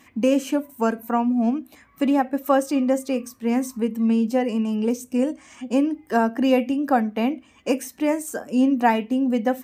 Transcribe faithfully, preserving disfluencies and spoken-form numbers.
Day shift work from home. फिर यहाँ पे first industry experience with measure in English skill in creating content, experience in writing with the